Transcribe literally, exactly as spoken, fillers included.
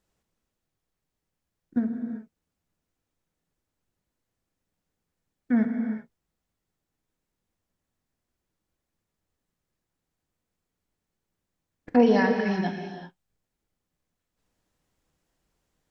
嗯嗯可以啊，可以的。